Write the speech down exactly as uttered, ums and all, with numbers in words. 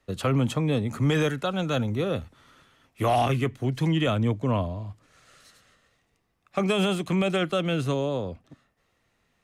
젊은 청년이 금메달을 따낸다는 게 야 이게 보통 일이 아니었구나. 황정은 선수 금메달 따면서